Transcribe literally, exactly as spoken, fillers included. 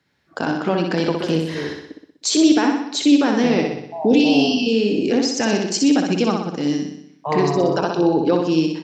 그러니까 그러니까 이렇게 취미반? 취미반을 어. 어어. 우리 헬스장에도 취미반 되게 많거든. 그래서 아. 나도 여기